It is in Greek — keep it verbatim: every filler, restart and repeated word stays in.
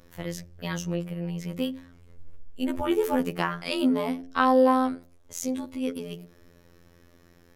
φέρεις, για να σου είμαι ειλικρινής, γιατί είναι πολύ διαφορετικά. Είναι, αλλά συν το ότι